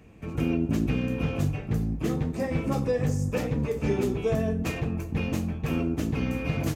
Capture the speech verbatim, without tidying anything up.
You came for this, they give you that.